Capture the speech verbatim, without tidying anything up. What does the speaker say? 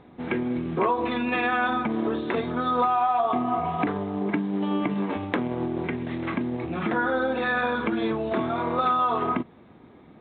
broken down for sacred law. And I heard everyone